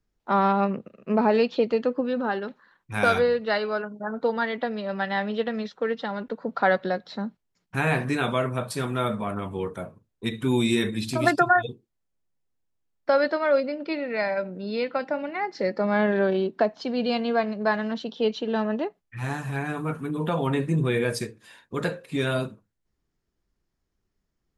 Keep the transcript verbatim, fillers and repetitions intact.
আহ ভালোই, খেতে তো খুবই ভালো। হ্যাঁ। তবে যাই বলো না কেন, তোমার এটা মি- মানে আমি যেটা মিস করেছি, আমার তো খুব খারাপ লাগছে। হ্যাঁ, একদিন আবার ভাবছি আমরা বানাবো ওটা, একটু ইয়ে বৃষ্টি তবে বৃষ্টি তোমার হোক। তবে তোমার ওই দিন কি আহ, ইয়ের কথা মনে আছে? তোমার ওই কাচ্চি বিরিয়ানি বানি- বানানো শিখিয়েছিল আমাদের। হ্যাঁ হ্যাঁ, আমার মানে ওটা অনেকদিন হয়ে গেছে। ওটা কি,